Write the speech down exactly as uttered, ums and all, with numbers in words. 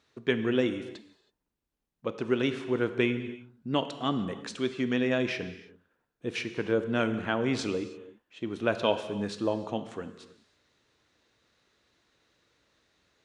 have been relieved, but the relief would have been not unmixed with humiliation if she could have known how easily she was let off in this long conference.